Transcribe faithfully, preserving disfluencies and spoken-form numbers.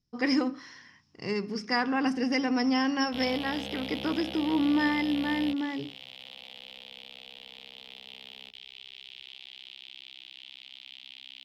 Creo, eh, buscarlo a las tres de la mañana, velas, creo que todo estuvo mal, mal, mal.